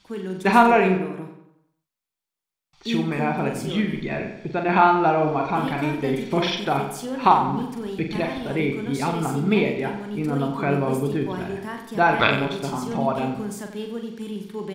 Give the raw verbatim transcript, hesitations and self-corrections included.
Quello det handlar inte Tjomme ljuger, utan det handlar om att han kan inte i första hand bekräfta det i annan media innan de själva har gått ut med det. Därför måste han ta den